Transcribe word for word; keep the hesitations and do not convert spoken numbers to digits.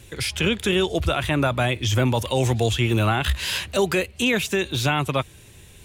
Structureel op de agenda bij Zwembad Overbos hier in Den Haag. Elke eerste zaterdag